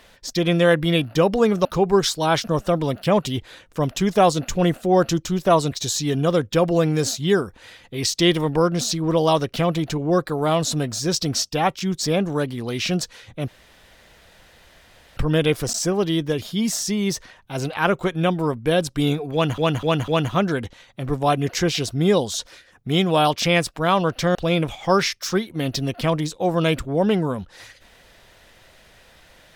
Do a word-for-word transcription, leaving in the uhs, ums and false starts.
stating there had been a doubling of the Cobourg slash Northumberland County from two thousand twenty-four to two thousand to see another doubling this year. A state of emergency would allow the county to work around some existing statutes and regulations and permit a facility that he sees as an adequate number of beds, being one hundred, and provide nutritious meals. Meanwhile, Chance Brown returned complaint of harsh treatment in the county's overnight warming room.